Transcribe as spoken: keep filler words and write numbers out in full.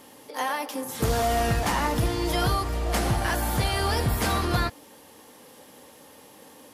I can swear, I can joke, I say what's on my